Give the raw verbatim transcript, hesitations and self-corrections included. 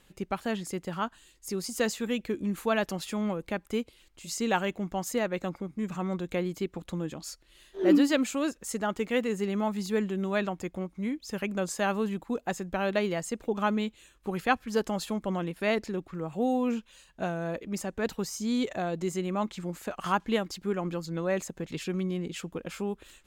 tes partages, et cetera. C'est aussi s'assurer qu'une fois l'attention euh, captée, tu sais la récompenser avec un contenu vraiment de qualité pour ton audience. La deuxième chose, c'est d'intégrer des éléments visuels de Noël dans tes contenus. C'est vrai que notre cerveau, du coup, à cette période-là, il est assez programmé pour y faire plus attention pendant les fêtes, le couleur rouge, euh, mais ça peut être aussi euh, des éléments qui vont f- rappeler un petit peu l'ambiance de Noël. Ça peut être les cheminées, les chocolats chauds,